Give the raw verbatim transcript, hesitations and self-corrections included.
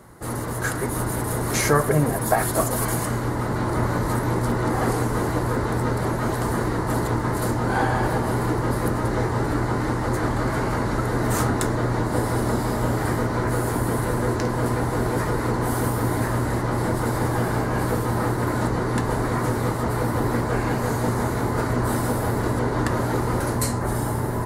Sharpening that back double.